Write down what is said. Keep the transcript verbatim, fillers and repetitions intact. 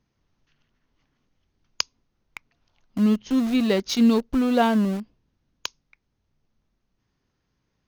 Ŋutsuvi le tsinokplula nu.